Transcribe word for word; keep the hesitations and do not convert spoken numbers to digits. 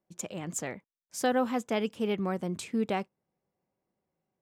to answer. Soto has dedicated more than two decades